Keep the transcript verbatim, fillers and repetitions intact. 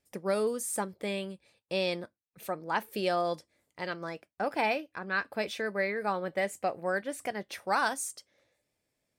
throws something in from left field, and I'm like, okay, I'm not quite sure where you're going with this, but we're just going to trust